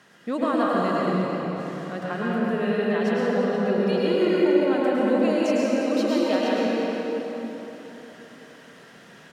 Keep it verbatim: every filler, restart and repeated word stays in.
요거 하나 보내드려요. 다른 분들은 아실 수 없는데 우리 일일공님한테는 요게 지금 요 시간이 아시죠?